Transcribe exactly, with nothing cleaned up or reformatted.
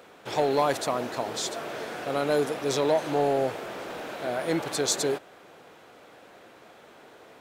Whole lifetime cost, and I know that there's a lot more uh, impetus to